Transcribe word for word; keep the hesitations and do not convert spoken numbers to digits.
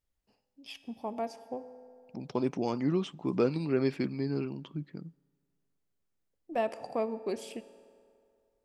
Je comprends pas trop. Vous me prenez pour un nulos ou quoi? Bah non, j'ai jamais fait le ménage dans le truc. Bah pourquoi vous postulez?